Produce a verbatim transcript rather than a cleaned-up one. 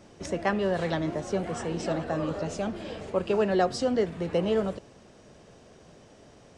Ese cambio de reglamentación que se hizo en esta administración, porque bueno, la opción de, de tener o no tener